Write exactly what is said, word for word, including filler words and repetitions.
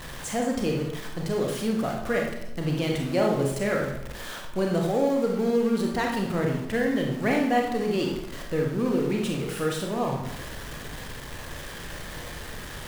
hesitated until a few got pricked and began to yell with terror. When the whole of the Boolooroo's attacking party turned and ran back to the gate, their ruler reaching it first of all.